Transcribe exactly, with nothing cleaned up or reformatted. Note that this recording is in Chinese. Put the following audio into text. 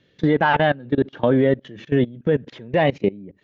世界大战的这个条约只是一份停战协议，